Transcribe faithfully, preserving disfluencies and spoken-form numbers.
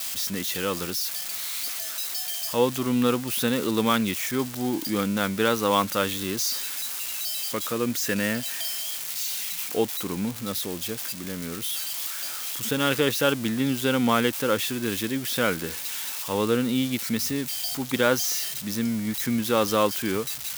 Hepsini de içeri alırız. Hava durumları bu sene ılıman geçiyor. Bu yönden biraz avantajlıyız. Bakalım seneye ot durumu nasıl olacak bilemiyoruz. Bu sene arkadaşlar bildiğiniz üzere maliyetler aşırı derecede yükseldi. Havaların iyi gitmesi bu biraz bizim yükümüzü azaltıyor.